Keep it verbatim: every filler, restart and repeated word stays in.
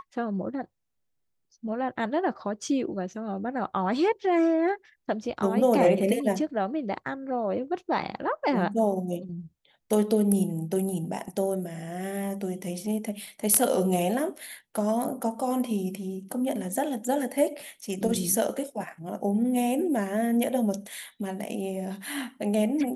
Xong rồi mỗi lần mỗi lần ăn rất là khó chịu, và xong rồi bắt đầu ói hết ra á, thậm chí Đúng ói rồi cả đấy, những thế cái nên gì là trước đó mình đã ăn rồi, vất vả lắm bạn đúng ạ. rồi. Ừ. Tôi tôi nhìn tôi nhìn bạn tôi mà tôi thấy thấy thấy sợ ngén lắm. Có có con thì thì công nhận là rất là rất là thích. Chỉ tôi chỉ Ừ. sợ cái khoảng là ốm nghén, mà nhỡ đâu mà mà lại ờ, nghén